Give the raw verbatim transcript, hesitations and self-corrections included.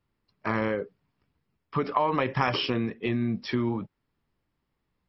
uh, put all my passion into